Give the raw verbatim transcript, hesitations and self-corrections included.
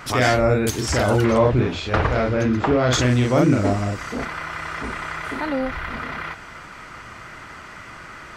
Ja, das ist ja unglaublich. Er hat da seinen Führerschein gewonnen, oder was? Hallo.